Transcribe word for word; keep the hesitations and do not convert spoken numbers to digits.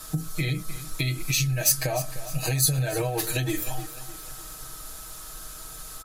et, et Gymnasqa résonne alors au gré des vents.